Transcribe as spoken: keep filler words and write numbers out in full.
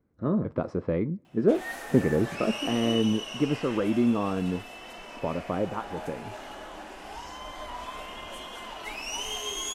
Oh, if that's a thing. Is it? I think it is. But... And give us a rating on Spotify. That's a thing.